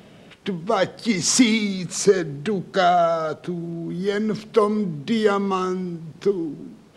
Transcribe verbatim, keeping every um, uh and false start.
Dva tisíce dukátů jen v tom diamantu.